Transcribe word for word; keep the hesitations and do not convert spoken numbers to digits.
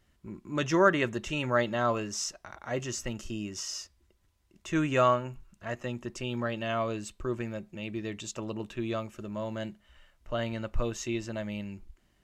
majority of the team right now is, I just think he's too young. I think the team right now is proving that maybe they're just a little too young for the moment, playing in the postseason. I mean,